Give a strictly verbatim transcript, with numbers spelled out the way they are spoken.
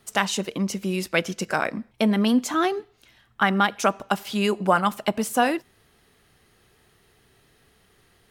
stash of interviews ready to go. In the meantime, I might drop a few one-off episodes